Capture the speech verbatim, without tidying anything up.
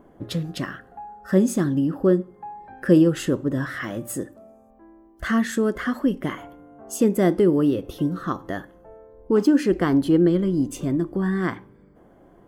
挣扎，很想离婚，可又舍不得孩子。他说他会改，现在对我也挺好的，我就是感觉没了以前的关爱。